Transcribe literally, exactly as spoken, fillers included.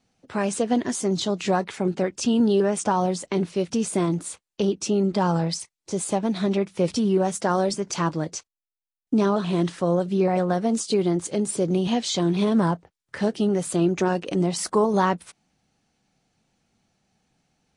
Price of an essential drug from thirteen U S dollars and fifty cents, eighteen dollars, to seven hundred fifty U S dollars a tablet. Now a handful of year eleven students in Sydney have shown him up, cooking the same drug in their school lab.